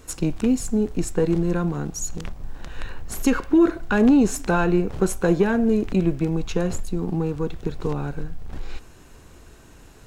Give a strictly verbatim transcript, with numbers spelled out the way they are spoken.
песни и старинные романсы. С тех пор они и стали постоянной и любимой частью моего репертуара.